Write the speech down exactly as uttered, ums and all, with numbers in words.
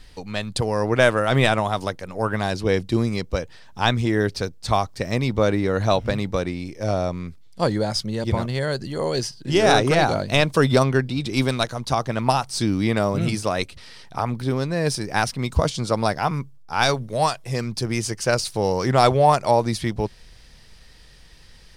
mentor or whatever. I mean, I don't have like an organized way of doing it, but I'm here to talk to anybody or help anybody. Um, oh, you asked me up you know. on here. You're always yeah, you're a yeah. guy. And for younger D J, even like I'm talking to Matsu, you know, and mm. he's like, I'm doing this, asking me questions. I'm like, I'm, I want him to be successful. You know, I want all these people